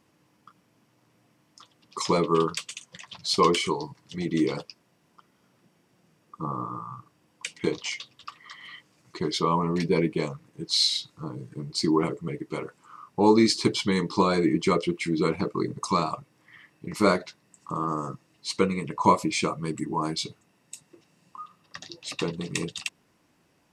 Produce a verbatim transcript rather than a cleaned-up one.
clever social media uh, pitch. Okay, so I'm going to read that again. It's uh, and see what I can make it better. All these tips may imply that your job search reside heavily in the cloud. In fact, uh, spending it in a coffee shop may be wiser. Spending it